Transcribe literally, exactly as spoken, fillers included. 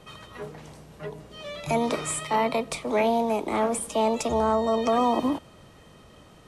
And it started to rain, and I was standing all alone.